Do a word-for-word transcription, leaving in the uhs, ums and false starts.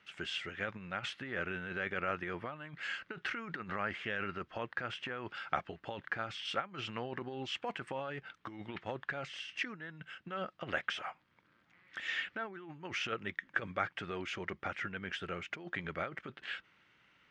Vis regaden nasty er in the radio vanning, the Trud and Reicher the podcast show, Apple Podcasts, Amazon Audible, Spotify, Google Podcasts, TuneIn, na Alexa. Now we'll most certainly come back to those sort of patronymics that I was talking about, but